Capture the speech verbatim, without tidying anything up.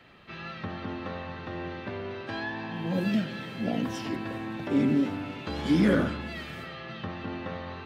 No one wants you in here.